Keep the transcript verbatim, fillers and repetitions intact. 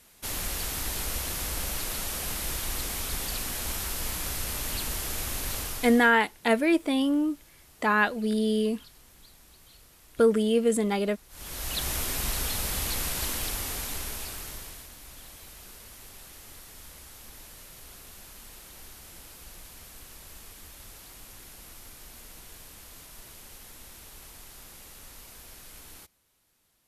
And that everything that we believe is a negative